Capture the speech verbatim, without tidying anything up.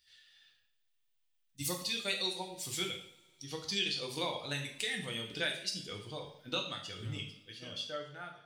Die vacature kan je overal vervullen. Die vacature is overal. Alleen de kern van jouw bedrijf is niet overal. En dat maakt jou uniek. Weet je, als je daarover nadenkt.